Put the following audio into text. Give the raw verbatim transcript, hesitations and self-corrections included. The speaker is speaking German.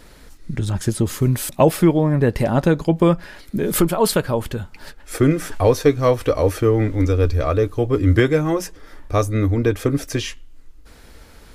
Du sagst jetzt so fünf Aufführungen der Theatergruppe, fünf ausverkaufte. Fünf ausverkaufte Aufführungen unserer Theatergruppe im Bürgerhaus, passen hundertfünfzig